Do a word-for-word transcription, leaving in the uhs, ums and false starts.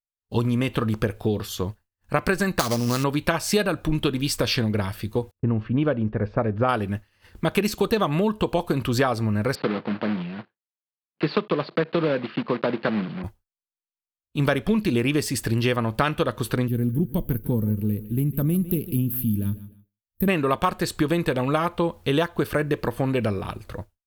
Ogni metro di percorso rappresentavano una novità sia dal punto di vista scenografico, che non finiva di interessare Zalen, ma che riscuoteva molto poco entusiasmo nel resto della compagnia, che sotto l'aspetto della difficoltà di cammino. In vari punti le rive si stringevano tanto da costringere il gruppo a percorrerle lentamente e in fila, tenendo la parte spiovente da un lato e le acque fredde e profonde dall'altro.